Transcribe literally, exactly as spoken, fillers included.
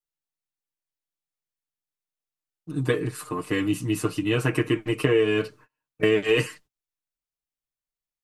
De- es como que mis, misoginia, o sea, que tiene que ver. Eh,